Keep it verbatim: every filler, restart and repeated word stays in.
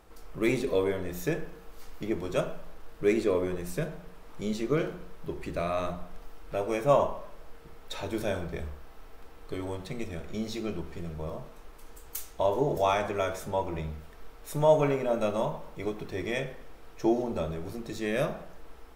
raise awareness, 이게 뭐죠? raise awareness, 인식을 높이다 라고 해서 자주 사용돼요. 그러니까 요건 챙기세요. 인식을 높이는 거요. of wildlife smuggling. 스머글링이라는 단어, 이것도 되게 좋은 단어예요. 무슨 뜻이에요?